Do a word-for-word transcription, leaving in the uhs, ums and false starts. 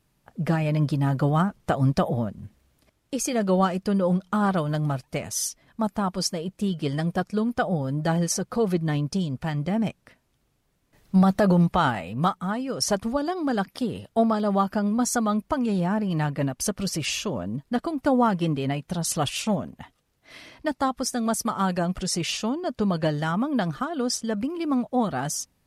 gaya ng ginagawa taon-taon. Isinagawa ito noong araw ng Martes matapos na itigil ng tatlong taon dahil sa COVID nineteen pandemic. Matagumpay, maayos at walang malaki o malawakang masamang pangyayari naganap sa prosesyon na kung tawagin din ay traslasyon. Natapos ng mas maaga ang prosesyon na tumagal lamang ng halos labing limang oras